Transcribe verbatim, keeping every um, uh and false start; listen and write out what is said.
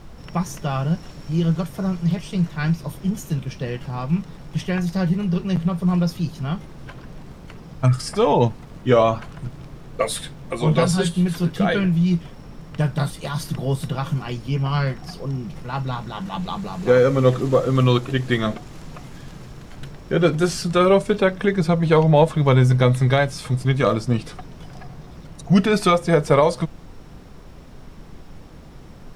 Bastarde, die ihre gottverdammten Hatching-Times auf Instant gestellt haben, die stellen sich da halt hin und drücken den Knopf und haben das Viech, ne? Ach so. Ja. Das, also und dann das halt ist mit so geil. Titeln wie das erste große Drachenei jemals und bla bla bla bla bla bla. Ja, immer noch über immer nur Klickdinger. Ja, das, darauf wird der Klick, das hat mich auch immer aufgeregt bei diesen ganzen Guides. Das funktioniert ja alles nicht. Das Gute ist, du hast dir jetzt herausgefunden,